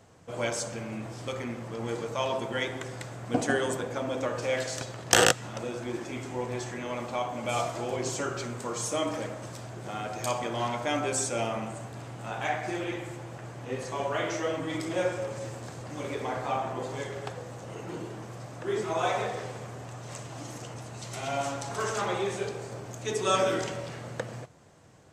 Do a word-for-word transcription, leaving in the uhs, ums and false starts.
Quest and looking with, with all of the great materials that come with our text. Uh, those of you that teach world history know what I'm talking about. We're always searching for something uh, to help you along. I found this um, uh, activity. It's called Write Your Own Greek Myth. I'm going to get my copy real quick. The reason I like it, uh, first time I used it, kids loved it.